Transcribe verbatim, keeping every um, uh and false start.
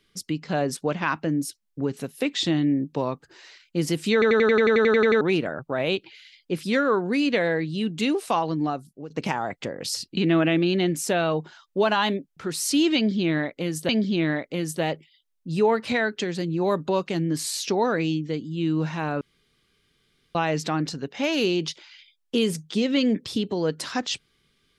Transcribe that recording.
because what happens with a fiction book is if you're a reader, right? If you're a reader, you do fall in love with the characters. You know what I mean? And so what I'm perceiving here is that here is that your characters and your book and the story that you have realized onto the page is giving people a touch